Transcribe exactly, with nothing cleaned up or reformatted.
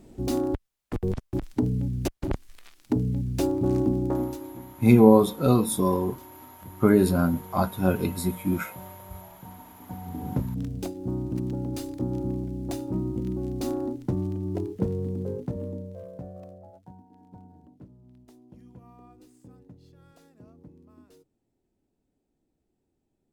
He was also present at her execution.